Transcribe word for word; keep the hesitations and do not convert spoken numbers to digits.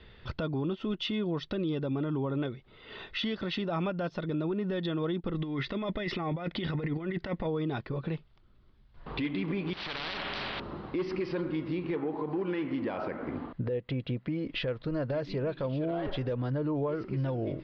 غټګونه سو چې غوښتنې یې د منلو وړ نه وي. شیخ رشید احمد دا څرګندونې د جنوري پر دویشتمه په اسلام آباد کې خبري غونډې ته په وینا کې وکړې. T T P की शराइत इस किस्म की थी कि वो कबूल नहीं की जा सकती. د टी टी पी شرطونه داسې رقم وو چې د منلو وړ نه وو.